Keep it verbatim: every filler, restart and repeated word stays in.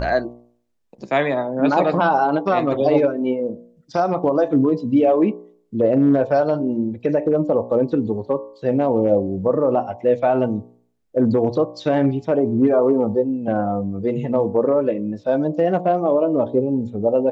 اقل. انت فاهم يعني معاك حق، مثلا. انا يعني فاهمك، ايوه تجرب. يعني فاهمك والله في البوينت دي قوي. لان فعلا كده كده انت لو قارنت الضغوطات هنا و- وبره، لا هتلاقي فعلا الضغوطات، فاهم، في فرق كبير قوي ما بين ما بين هنا وبره. لان فاهم انت هنا، فاهم، اولا واخيرا في بلدك